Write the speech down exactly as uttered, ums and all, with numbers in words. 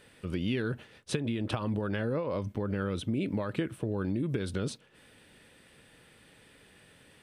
of the year. Cindy and Tom Bornero of Bornero's Meat Market for new business.